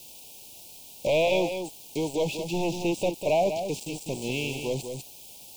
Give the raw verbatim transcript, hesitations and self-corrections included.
É, eu, eu gosto de receita prática assim também, gosto